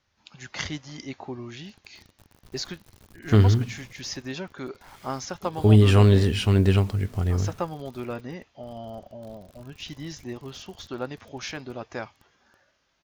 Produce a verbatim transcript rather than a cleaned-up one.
du crédit écologique. Est-ce que je mmh. pense que tu, tu sais déjà que à un certain moment oui, j'en ai, j'en ai déjà entendu parler. À un ouais. certain moment de l'année, on, on, on utilise les ressources de l'année prochaine de la Terre.